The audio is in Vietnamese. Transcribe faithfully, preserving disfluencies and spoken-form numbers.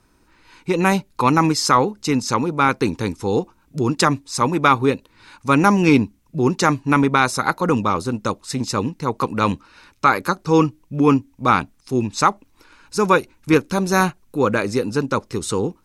Hiện nay có năm mươi sáu trên sáu mươi ba tỉnh, thành phố, bốn trăm sáu mươi ba huyện và năm nghìn bốn trăm năm mươi ba xã có đồng bào dân tộc sinh sống theo cộng đồng tại các thôn, buôn, bản, phum, sóc. Do vậy, việc tham gia của đại diện dân tộc thiểu số